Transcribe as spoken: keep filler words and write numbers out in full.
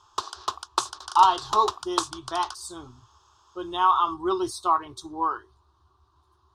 I'd hoped they'd be back soon, but now I'm really starting to worry.